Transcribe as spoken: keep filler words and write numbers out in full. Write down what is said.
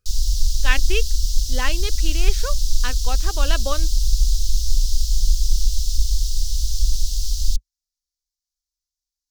কার্তিক, লাইনে ফিরে এসো আর কথা বলা বন্ধ।